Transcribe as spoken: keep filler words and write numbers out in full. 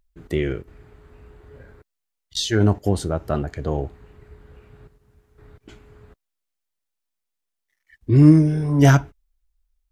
っていう一周のコースだったんだけど、うーん、やっ